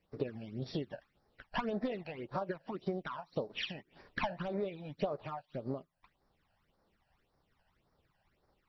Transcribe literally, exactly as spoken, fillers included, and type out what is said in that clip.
的名字的。他们便给他的父亲打手势，看他愿意叫他什么。